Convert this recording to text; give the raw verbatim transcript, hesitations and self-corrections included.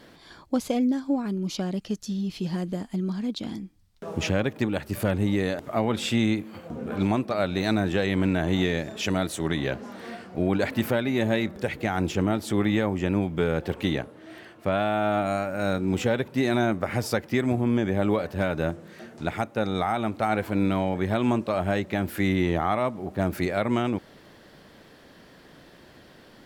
وسألناه عن مشاركته في هذا المهرجان. مشاركتي بالاحتفال هي أول شيء المنطقة اللي أنا جاي منها هي شمال سوريا، والاحتفالية هي بتحكي عن شمال سوريا وجنوب تركيا، فمشاركتي أنا بحسها كتير مهمة بهالوقت هذا لحتى العالم تعرف أنه بهالمنطقة هاي كان في عرب وكان في أرمن.